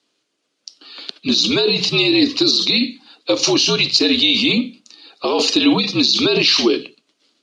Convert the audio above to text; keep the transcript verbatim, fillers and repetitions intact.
Nezmer i tniri d tiẓgi, afus ur yettergigi, ɣef telwit nezmer i ccwal.